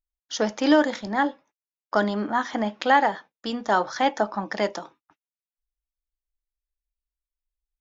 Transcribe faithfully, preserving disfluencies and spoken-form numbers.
Su estilo original, con imágenes claras, pinta objetos concretos.